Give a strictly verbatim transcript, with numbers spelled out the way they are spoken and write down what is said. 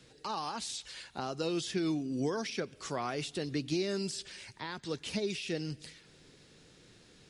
us, uh, those who worship Christ, and begins application